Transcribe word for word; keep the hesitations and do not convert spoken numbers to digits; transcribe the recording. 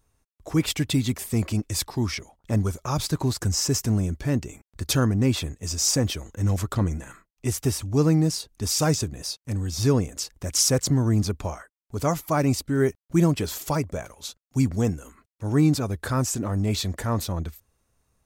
Quick strategic thinking is crucial, and with obstacles consistently impending, determination is essential in overcoming them. It's this willingness, decisiveness, and resilience that sets Marines apart. With our fighting spirit, we don't just fight battles, we win them. Marines are the constant our nation counts on to